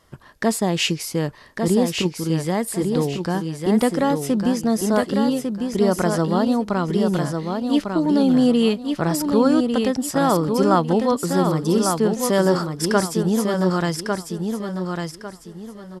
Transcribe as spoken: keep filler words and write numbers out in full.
касающихся реструктуризации долга, интеграции бизнеса и преобразования управления и в полной мере раскроют потенциал делового взаимодействия в целях скоординированного развития.